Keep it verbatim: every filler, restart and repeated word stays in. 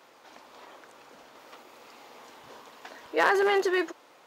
You guys are meant to be